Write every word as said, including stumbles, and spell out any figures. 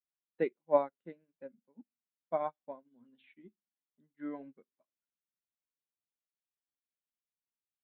Teck Whye King Temple, Fa Hua Monastery, and Jurong Bird Park.